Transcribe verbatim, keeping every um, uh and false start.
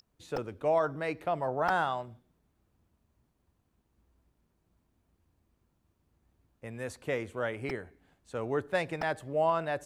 so the guard may come around. In this case right here. So we're thinking that's one, that's